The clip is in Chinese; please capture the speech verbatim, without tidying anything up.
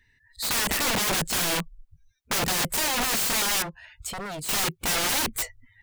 是太多的胶。你的计划项目，请你去 delete